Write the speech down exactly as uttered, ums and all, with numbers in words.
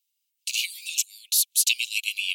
Did hearing those words stimulate any